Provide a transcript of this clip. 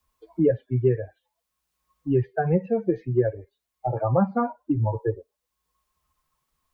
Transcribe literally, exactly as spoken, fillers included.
y aspilleras, y están hechas de sillares, argamasa y mortero.